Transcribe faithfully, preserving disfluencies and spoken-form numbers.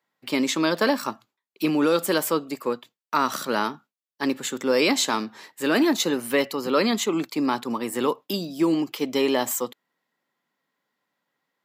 כי אני שומרת עליך. אם הוא לא ירצה לעשות בדיקות, אחלה, אני פשוט לא אהיה שם. זה לא עניין של וטו, זה לא עניין של אולטימטום, הרי זה לא איום כדי לעשות